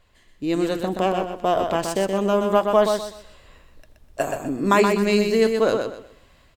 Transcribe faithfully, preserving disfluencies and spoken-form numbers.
Íamos então para, para, para a serra, andávamos lá quase uh, mais de meio dia